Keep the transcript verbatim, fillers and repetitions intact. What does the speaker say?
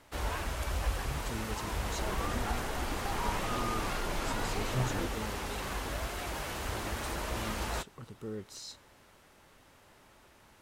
这一个情况下，我们or the birds.